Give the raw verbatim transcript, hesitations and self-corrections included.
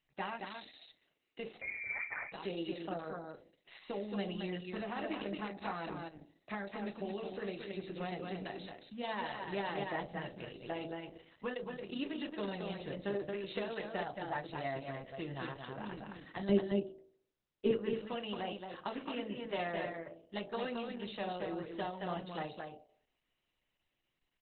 that's this stayed for so many years, but it had a big impact on Parasite Nicola's relationship as well, didn't it? Yeah, yeah, yeah, definitely. Like, like, well, it was even just going into it. So the show itself was actually aired like soon after that, and like, like it was funny. Like, obviously in there, like going into the show, it was so much like.